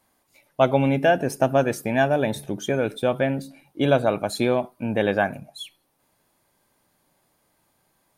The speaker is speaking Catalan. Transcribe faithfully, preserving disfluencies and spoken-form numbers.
La comunitat estava destinada a la instrucció dels jóvens i la salvació de les ànimes.